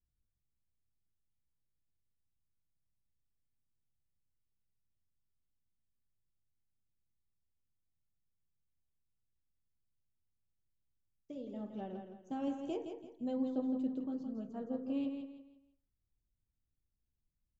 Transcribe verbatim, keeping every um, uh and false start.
Sí, no, claro. ¿Sabes qué? Me gustó mucho tu consejo. Es algo que